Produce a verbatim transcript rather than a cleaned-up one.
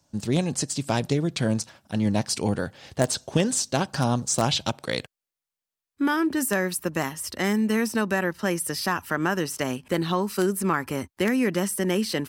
and three sixty-five day returns on your next order. That's quince.com slash upgrade. Mom deserves the best, and there's no better place to shop for Mother's Day than Whole Foods Market. They're your destination